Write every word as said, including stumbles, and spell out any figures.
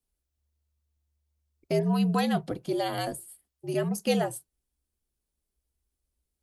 Es muy bueno porque las, digamos que las